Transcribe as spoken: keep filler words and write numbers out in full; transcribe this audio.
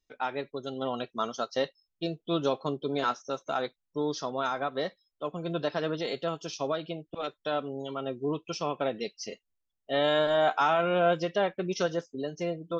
আগের প্রজন্মের অনেক মানুষ আছে, কিন্তু যখন তুমি আস্তে আস্তে আরেকটু সময় আগাবে তখন কিন্তু দেখা যাবে যে এটা হচ্ছে সবাই কিন্তু একটা উম, মানে গুরুত্ব সহকারে দেখছে। আহ, আর যেটা একটা বিষয় যে ফ্রিল্যান্সিং কিন্তু